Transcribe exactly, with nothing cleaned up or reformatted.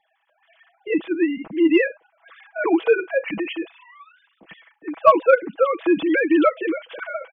into the media and also the Petri dishes. In some circumstances, you may be lucky enough to have